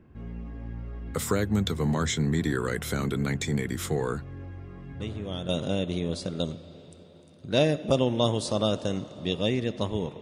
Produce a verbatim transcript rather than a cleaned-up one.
A fragment of a Martian meteorite found in nineteen eighty-four. عليه وعلى آله وسلم لا يقبل الله صلاة بغير طهور